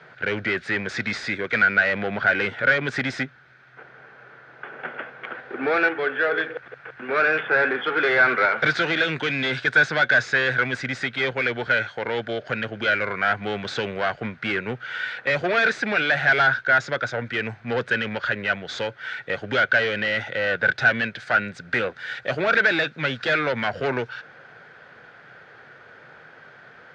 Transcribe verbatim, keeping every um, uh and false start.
re o dietse Mosidisi yo ke nna nae mo mogaleng re Mosidisi. Good morning Bonjoli. Good morning sir. Le tsogile Yandra. Re tsogile nkonne ke tsa sebaka se re Mosidisi ke go leboge gore bo khonne go bua le rona mo mosong wa gompieno. Eh go ngwe re simolla hela ka sebaka sa gompieno mo go tsene mo khanya moso eh go bua ka yone eh the retirement funds bill. Eh go ngwe re be le maikelo magolo